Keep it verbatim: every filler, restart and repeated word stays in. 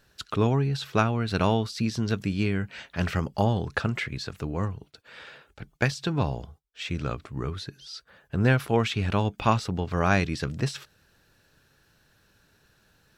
glorious flowers at all seasons of the year and from all countries of the world. But best of all, she loved roses, and therefore she had all possible varieties of this